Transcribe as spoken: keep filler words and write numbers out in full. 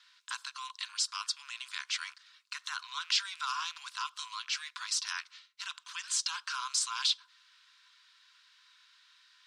Ethical and responsible manufacturing. Get that luxury vibe without the luxury price tag. Hit up quince dot com slash